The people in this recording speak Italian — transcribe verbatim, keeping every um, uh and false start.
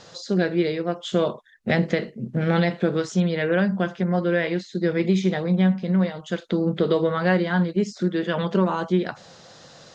posso capire, io faccio, ovviamente non è proprio simile, però in qualche modo lo è, io studio medicina, quindi anche noi a un certo punto, dopo magari anni di studio, ci siamo trovati a